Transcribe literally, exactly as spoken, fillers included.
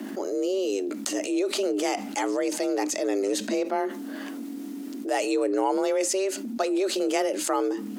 need to, you can get everything that's in a newspaper that you would normally receive, but you can get it from